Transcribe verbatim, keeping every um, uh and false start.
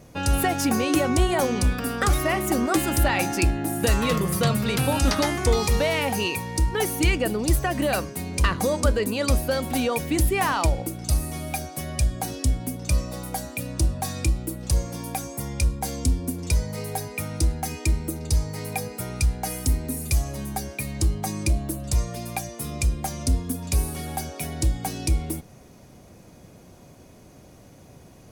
sete seis seis um. Acesse o nosso site danilo sample ponto com ponto br. Nos siga no Instagram, arroba Danilo Sample Oficial.